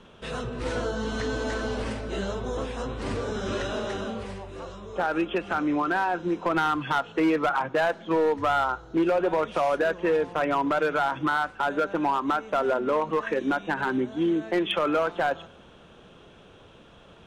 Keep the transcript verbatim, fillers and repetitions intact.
تبریک صمیمانه عرض میکنم هفته وحدت رو و میلاد با سعادت پیامبر رحمت حضرت محمد صلی الله رو خدمت همگی. انشالله که